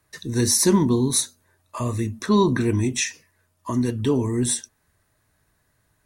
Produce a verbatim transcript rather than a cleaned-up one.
The symbols are the pilgrimage on the doors.